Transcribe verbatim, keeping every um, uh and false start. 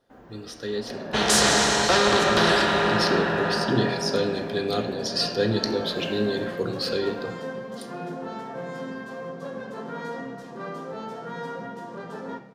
Мы настоятельно просим провести неофициальное пленарное заседание для обсуждения реформы Совета.